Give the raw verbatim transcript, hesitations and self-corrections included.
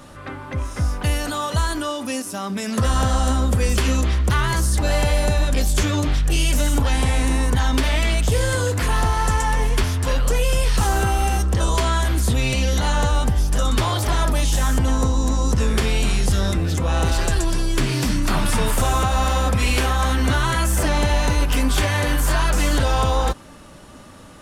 And all I know is I'm in love with you. I swear it's true, even when I make you cry. But we hurt the ones we love the most. I wish I knew the reasons why. I'm so far beyond my second chance. I've been lost.